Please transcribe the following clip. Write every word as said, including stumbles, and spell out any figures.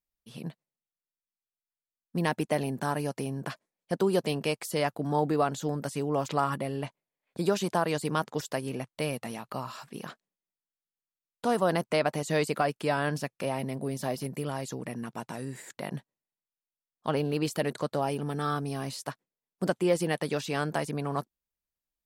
Minä pitelin tarjotinta ja tuijotin keksejä, kun Moby-Wan suuntasi ulos lahdelle, ja Joshi tarjosi matkustajille teetä ja kahvia. Toivoin, etteivät he söisi kaikkia änsäkkejä ennen kuin saisin tilaisuuden napata yhden. Olin livistänyt kotoa ilman aamiaista, mutta tiesin, että Joshi antaisi minun ottaa